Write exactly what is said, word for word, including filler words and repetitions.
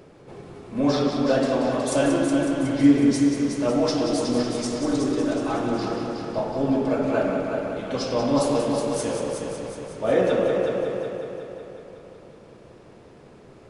может дать вам абсолютную уверенность того, что вы сможете использовать это оружие по полной программе, и то, что оно остается целым. Поэтому